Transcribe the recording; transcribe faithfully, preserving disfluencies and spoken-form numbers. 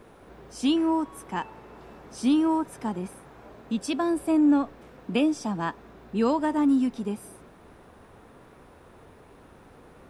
新大塚、新大塚です。一番線の電車は茗荷谷行きです。